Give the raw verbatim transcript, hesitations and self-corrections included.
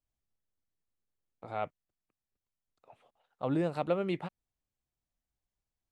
ครับเอาเรื่องครับแล้วมันมีภาค